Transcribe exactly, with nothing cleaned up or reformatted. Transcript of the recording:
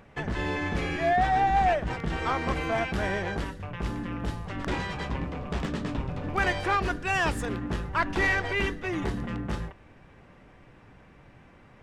Yeah, I'm a fat man. When it comes to dancing, I can't be beat.